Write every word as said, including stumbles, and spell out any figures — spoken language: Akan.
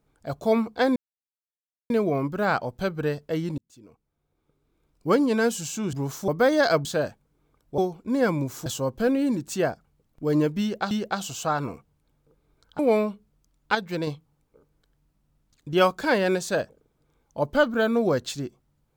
ɛkɔm ne wɔn bere a ɔpɛbrɛ ayi ne ti no. Wɔn nyinaa susuw burofo ɔbɛyɛ abusɛ wo ne amufo sɛ ɔpɛ no yi ne ti a wɔanya bi asosɔ ano. Wɔn adwene deɛ ɔkaeɛ ne sɛ ɔpɛbrɛ no wɔ akyire